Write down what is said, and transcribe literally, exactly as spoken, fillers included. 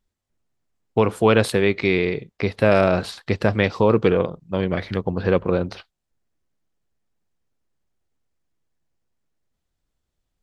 Por fuera se ve que, que estás, que estás mejor, pero no me imagino cómo será por dentro.